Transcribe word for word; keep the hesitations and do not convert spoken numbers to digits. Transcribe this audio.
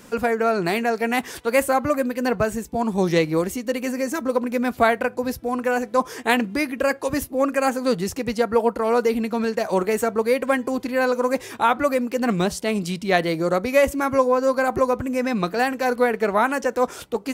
Five double nine डाल करना है तो कैसे आप लोग गेम के अंदर बस स्पॉन हो जाएगी। और इसी तरीके से कैसे आप लोग अपने गेम में फायर ट्रक को भी स्पॉन करा सकते हो एंड बिग ट्रक को भी स्पॉन करा सकते हो, जिसके पीछे आप लोग को ट्रोलो देखने को मिलता है। और कैसे आप लोग एट वन टू थ्री डाल करोगे आप लोग गेम के अंदर मस्टैंग जीटी आ जाएगी। और अभी गाइस मैं आप लोग बता दूं, अगर आप लोग अपने गेम में मकलैन कार को ऐड करवाना चाहते हो तो